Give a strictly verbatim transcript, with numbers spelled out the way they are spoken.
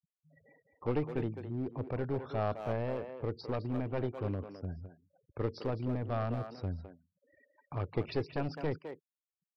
Kolik lidí opravdu chápe, proč slavíme Velikonoce, proč slavíme Vánoce. A ke křesťanské